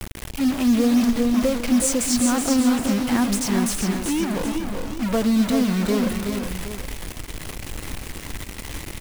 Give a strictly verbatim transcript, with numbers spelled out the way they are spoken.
In England, good consists not only in abstinence from evil, but in doing good.